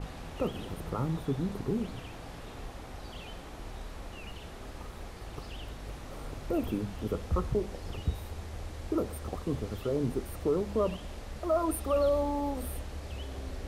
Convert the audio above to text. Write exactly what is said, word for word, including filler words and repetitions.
What does he have planned for you to do? Betty is a purple octopus. She likes talking to her friends at Squirrel Club. Hello, squirrels!